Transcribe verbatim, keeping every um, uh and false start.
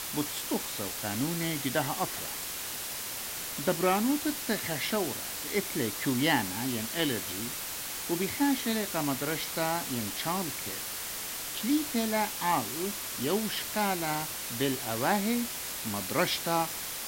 بتستقصى وقانوني جدها أطرح دبرانوت خشورة إتلي كويانا ين ألرجي وبخاشلة قمدرشتا ين شالكة كليتلا عال يوشقالا بالأواهي مدرشتا